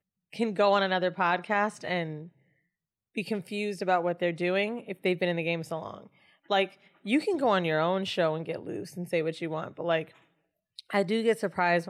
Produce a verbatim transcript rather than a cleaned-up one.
can go on another podcast and be confused about what they're doing if they've been in the game so long. Like, you can go on your own show and get loose and say what you want, but like, I do get surprised